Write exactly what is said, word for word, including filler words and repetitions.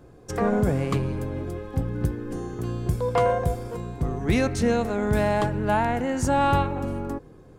We're real till the red light is off.